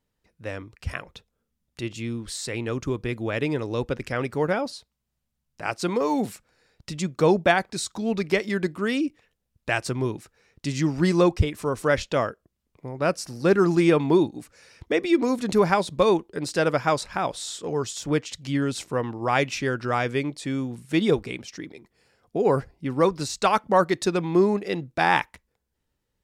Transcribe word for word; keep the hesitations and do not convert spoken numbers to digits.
them count. Did you say no to a big wedding and elope at the county courthouse? That's a move. Did you go back to school to get your degree? That's a move. Did you relocate for a fresh start? Well, that's literally a move. Maybe you moved into a houseboat instead of a house house, or switched gears from rideshare driving to video game streaming. Or you rode the stock market to the moon and back.